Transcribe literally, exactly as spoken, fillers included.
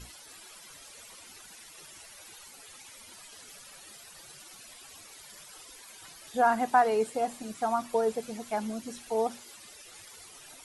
Já reparei, isso é assim, isso é uma coisa que requer muito esforço.